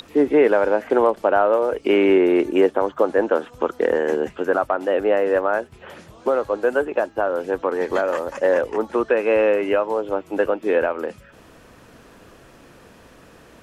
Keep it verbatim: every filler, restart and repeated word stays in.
Sí, sí, la verdad es que no hemos parado y, y estamos contentos porque después de la pandemia y demás, bueno, contentos y cansados, ¿eh? Porque claro, eh, un tute que llevamos bastante considerable.